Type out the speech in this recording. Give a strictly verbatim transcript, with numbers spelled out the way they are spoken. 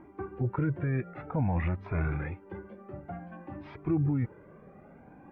ukryty w komorze celnej. Spróbuj